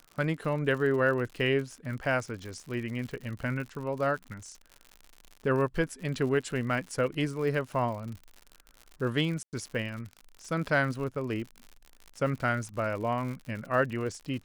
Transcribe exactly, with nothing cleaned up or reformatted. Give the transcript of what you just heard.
honeycombed everywhere with caves and passages leading into impenetrable darkness. There were pits into which we might so easily have fallen, ravines to span, sometimes with a leap, sometimes by a long and arduous detour.